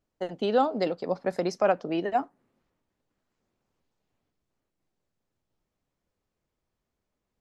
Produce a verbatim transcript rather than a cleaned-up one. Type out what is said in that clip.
sentido de lo que vos preferís para tu vida.